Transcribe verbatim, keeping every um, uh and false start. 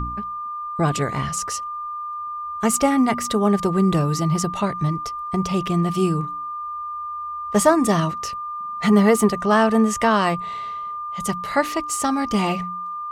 Roger asks. I stand next to one of the windows in his apartment and take in the view. The sun's out, and there isn't a cloud in the sky. It's a perfect summer day.